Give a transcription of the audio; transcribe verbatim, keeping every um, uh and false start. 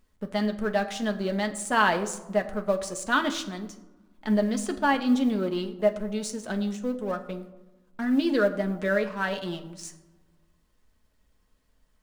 but then the production of the immense size that provokes astonishment and the misapplied ingenuity that produces unusual dwarfing are neither of them very high aims.